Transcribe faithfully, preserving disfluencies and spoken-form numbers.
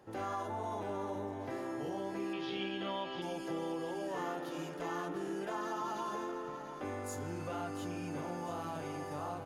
もみじの心は北村椿の愛か